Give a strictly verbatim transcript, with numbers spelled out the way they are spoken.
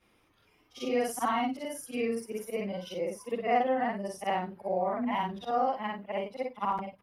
Geoscientists use these images to better understand core, mantle, and plate tectonic